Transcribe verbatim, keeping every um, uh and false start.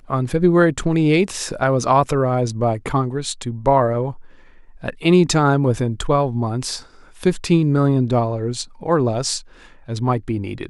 On February twenty-eighth, I was authorized by Congress to borrow, at any time within twelve months, fifteen million dollars or less, as might be needed.